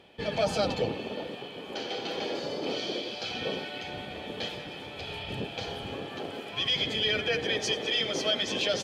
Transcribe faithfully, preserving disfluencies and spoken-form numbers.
Na посадку. Двигатели эр дэ тридцать три мы с вами сейчас